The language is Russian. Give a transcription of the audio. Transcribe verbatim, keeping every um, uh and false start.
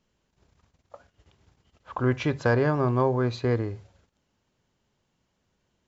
включи царевны новые серии